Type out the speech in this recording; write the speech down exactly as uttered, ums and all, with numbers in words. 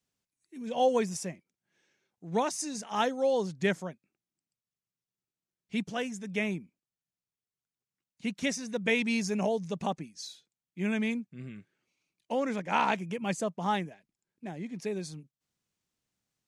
It was always the same. Russ's eye roll is different. He plays the game. He kisses the babies and holds the puppies. You know what I mean? Mm-hmm. Owner's like, ah, I could get myself behind that. Now, you can say there's some